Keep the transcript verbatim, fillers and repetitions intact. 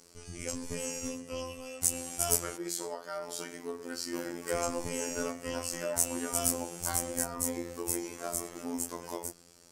Dígame que no permiso bacano, soy Kiko el presidente dominicano, bien de la financiación, apoyando a mi amigo dominicano punto com.